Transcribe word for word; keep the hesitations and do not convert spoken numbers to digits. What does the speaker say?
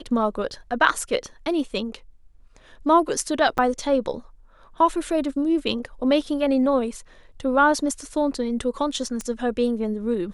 Margaret, a basket, anything. Margaret stood up by the table, half afraid of moving or making any noise to arouse Mister Thornton into a consciousness of her being in the room.